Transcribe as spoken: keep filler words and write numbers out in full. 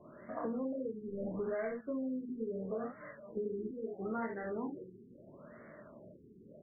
Kumwe n'ibihingwa birazwi nk'indirimbo bihimbira Imana mu